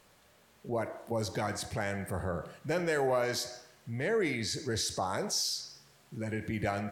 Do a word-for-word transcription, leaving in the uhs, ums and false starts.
what was God's plan for her. Then there was Mary's response, let it be done